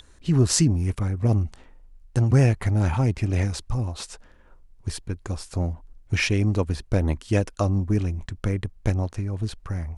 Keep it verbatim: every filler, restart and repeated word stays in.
He will see me if I run. Then where can I hide till he has passed?" whispered Gaston, ashamed of his panic, yet unwilling to pay the penalty of his prank.